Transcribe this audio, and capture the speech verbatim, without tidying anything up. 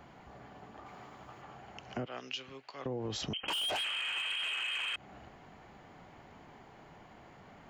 Оранжевую корову смотрю.